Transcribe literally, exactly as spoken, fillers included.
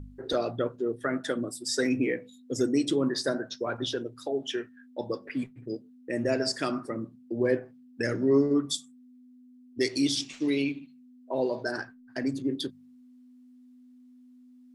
uh, Doctor Frank Thomas was saying here, is a need to understand the tradition, the culture of the people, and that has come from where their roots, the history, all of that. I need to be able to